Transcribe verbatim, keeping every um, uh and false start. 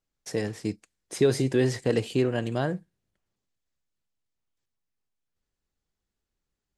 O sea, si sí o sí tuvieses que elegir un animal,